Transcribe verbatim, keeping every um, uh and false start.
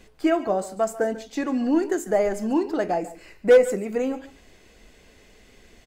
que eu gosto bastante, tiro muitas ideias muito legais desse livrinho.